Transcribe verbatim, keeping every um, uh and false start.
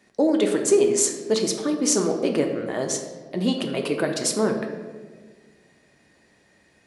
All the difference is that his pipe is somewhat bigger than theirs, and he can make a greater smoke.